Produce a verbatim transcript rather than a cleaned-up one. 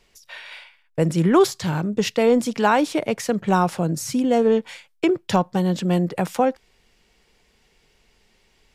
Wenn Sie Lust haben, bestellen Sie gleich Ihr Exemplar von C-Level im Top-Management Erfolg.